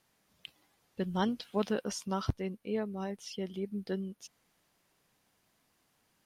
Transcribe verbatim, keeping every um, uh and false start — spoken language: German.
Benannt wurde es nach den ehemals hier lebenden